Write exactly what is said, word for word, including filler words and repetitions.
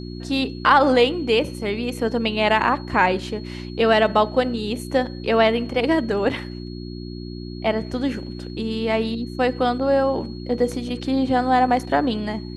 que além desse serviço, eu também era a caixa, eu era balconista, eu era entregadora. Era tudo junto. E aí foi quando eu, eu decidi que já não era mais pra mim, né?